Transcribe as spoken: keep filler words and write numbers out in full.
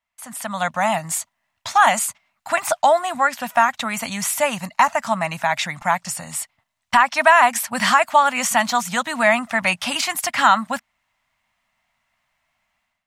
and similar brands. Plus, Quince only works with factories that use safe and ethical manufacturing practices. Pack your bags with high-quality essentials you'll be wearing for vacations to come with